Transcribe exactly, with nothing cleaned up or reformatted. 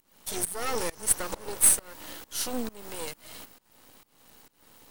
залы, они становятся шумными,